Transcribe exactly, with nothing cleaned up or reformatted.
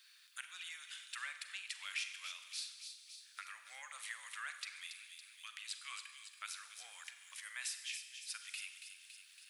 And will you direct me to where she dwells? And the reward of your directing me will be as good as the reward of your message, said the king.